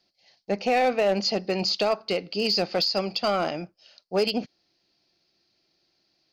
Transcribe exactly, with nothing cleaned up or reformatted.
The caravans had been stopped at Giza for some time, waiting